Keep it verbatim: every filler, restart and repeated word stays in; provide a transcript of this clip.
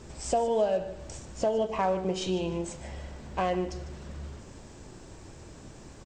solar, solar-powered machines, and